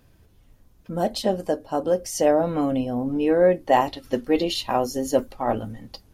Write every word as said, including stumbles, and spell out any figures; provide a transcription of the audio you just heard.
Much of the public ceremonial mirrored that of the British Houses of Parliament.